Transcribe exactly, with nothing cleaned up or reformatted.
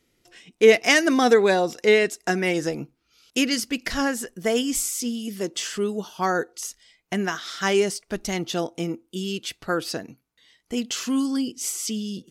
It, and the mother whales. It's amazing. It is because they see the true hearts and the highest potential in each person. They truly see